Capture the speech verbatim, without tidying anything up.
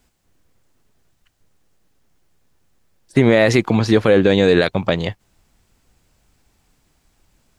Sí, me va a decir como si yo fuera el dueño de la compañía.